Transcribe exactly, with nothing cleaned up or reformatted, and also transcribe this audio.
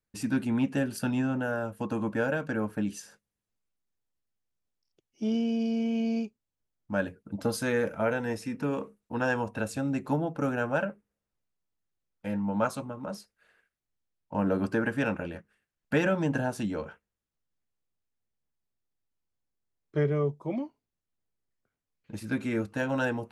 Necesito que imite el sonido de una fotocopiadora, pero feliz. Y Vale, entonces ahora necesito una demostración de cómo programar en Momazos más más, o en lo que usted prefiera en realidad, pero mientras hace yoga. ¿pero cómo? Necesito que usted haga una demostración